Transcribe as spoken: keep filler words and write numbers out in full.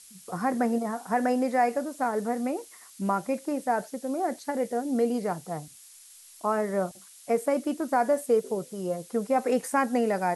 हर महीने ह हर महीने जाएगा तो साल भर में मार्केट के हिसाब से तुम्हें अच्छा रिटर्न मिल ही जाता है। और एसआईपी तो ज़्यादा सेफ होती है क्योंकि आप एक साथ नहीं लगा